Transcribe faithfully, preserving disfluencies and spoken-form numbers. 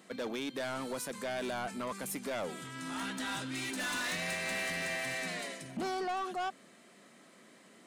Dawida wasagala na wakasigaw. Milongo